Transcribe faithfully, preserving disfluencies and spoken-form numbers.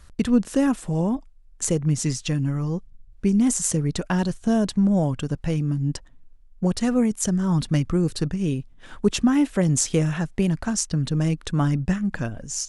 "It would therefore," said Missus General, "be necessary to add a third more to the payment, whatever its amount may prove to be, which my friends here have been accustomed to make to my bankers."